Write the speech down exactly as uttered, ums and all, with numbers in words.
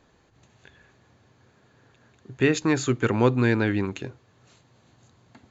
песни супермодные новинки